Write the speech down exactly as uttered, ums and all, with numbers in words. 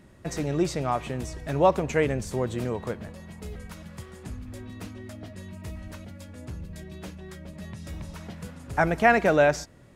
financing and leasing options, and welcome trade-ins towards your new equipment. At Mechanic L S,